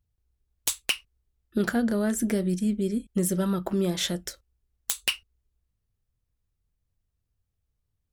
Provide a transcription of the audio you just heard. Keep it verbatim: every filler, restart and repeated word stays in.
nkaaga wazigabira ibiri niziba makumi ashatu.